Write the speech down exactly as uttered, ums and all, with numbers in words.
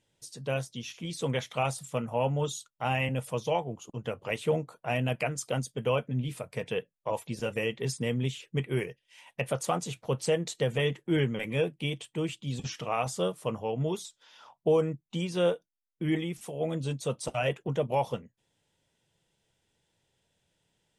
dass die Schließung der Straße von Hormuz eine Versorgungsunterbrechung einer ganz, ganz bedeutenden Lieferkette auf dieser Welt ist, nämlich mit Öl. Etwa zwanzig Prozent der Weltölmenge geht durch diese Straße von Hormuz und diese Öllieferungen sind zurzeit unterbrochen.